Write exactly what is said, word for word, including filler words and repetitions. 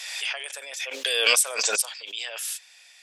في حاجة تانية تحب مثلا تنصحني بيها في